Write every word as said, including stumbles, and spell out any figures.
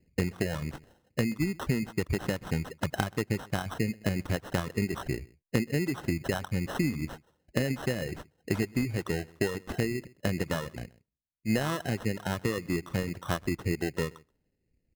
informed, and do change the perceptions of Africa's fashion and textile industry, an industry Jackman sees and says is a vehicle for trade and development. Now, as an author of the acclaimed coffee table book,